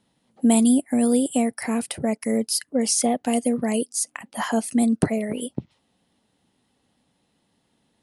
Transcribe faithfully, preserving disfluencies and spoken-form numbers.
Many early aircraft records were set by the Wrights at the Huffman Prairie.